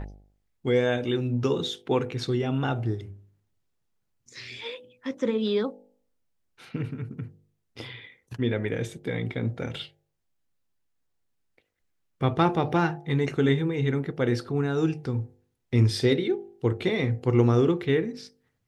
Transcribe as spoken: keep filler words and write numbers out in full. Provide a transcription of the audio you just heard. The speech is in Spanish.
Voy a darle un dos porque soy amable. Atrevido. Mira, mira, este te va a encantar. Papá, papá, en el colegio me dijeron que parezco un adulto. ¿En serio? ¿Por qué? ¿Por lo maduro que eres?